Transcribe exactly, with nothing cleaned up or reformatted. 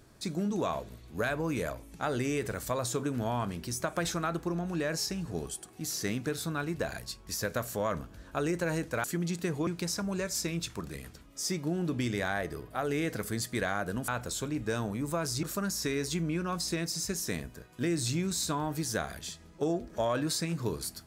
Segundo o álbum, Rebel Yell, a letra fala sobre um homem que está apaixonado por uma mulher sem rosto e sem personalidade. De certa forma, a letra retrata o filme de terror e o que essa mulher sente por dentro. Segundo Billy Idol, a letra foi inspirada no A Solidão e o Vazio francês de mil novecentos e sessenta, Les Yeux sans visage, ou Olhos sem rosto.